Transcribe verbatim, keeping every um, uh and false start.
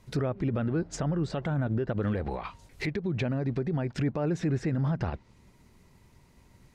තුරා පිළිබඳව සමරු සටහනක්ද තබනු ලැබුවා. හිටපු ජනාධිපති මෛත්‍රීපාල සිරිසේන මහතාත්